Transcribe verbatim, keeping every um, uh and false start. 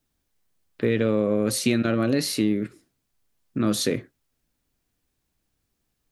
Pero si en normales sí, no sé.